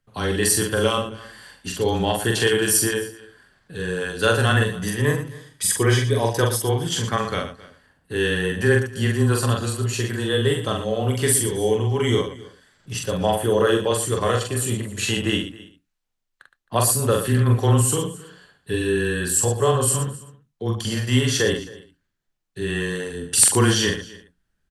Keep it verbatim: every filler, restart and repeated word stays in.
Ailesi falan, işte o mafya çevresi. Ee, zaten hani dizinin psikolojik bir altyapısı olduğu için kanka, e, direkt girdiğinde sana hızlı bir şekilde ilerleyip lan o onu kesiyor, o onu vuruyor. İşte mafya orayı basıyor, haraç kesiyor gibi bir şey değil. Aslında filmin konusu, e, Sopranos'un o girdiği şey, e, psikoloji.